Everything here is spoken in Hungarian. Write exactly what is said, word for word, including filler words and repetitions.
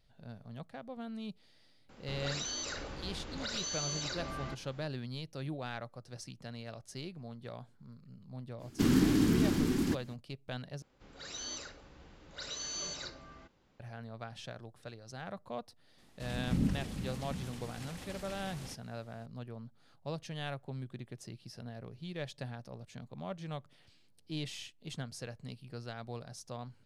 a nyakába venni, és így éppen az egyik legfontosabb előnyét, a jó árakat veszítené el a cég, mondja, mondja a cég, hogy tulajdonképpen ez terhelni a vásárlók felé az árakat, mert ugye a marginunkba már nem fér bele, hiszen eleve nagyon alacsony árakon működik a cég, hiszen erről híres, tehát alacsonyak a marginok, és, és nem szeretnék igazából ezt a